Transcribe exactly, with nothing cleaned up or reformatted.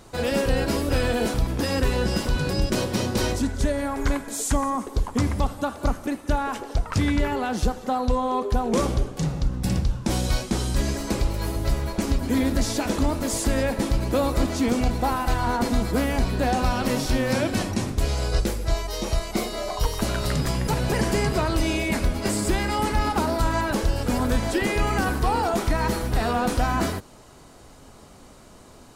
D J aumenta o som e bota pra fritar, que ela já tá louca, louca. E deixa acontecer, tô curtindo parado, vendo ela mexer. Tá perdendo a linha, descendo na balada, com o dedinho na boca, ela tá